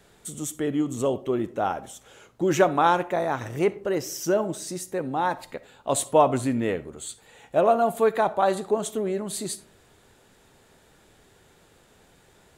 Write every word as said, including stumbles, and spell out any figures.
dos períodos autoritários, cuja marca é a repressão sistemática aos pobres e negros. Ela não foi capaz de construir um sistema